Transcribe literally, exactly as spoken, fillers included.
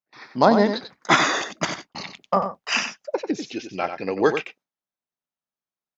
My next... Uh, it's just not going to work.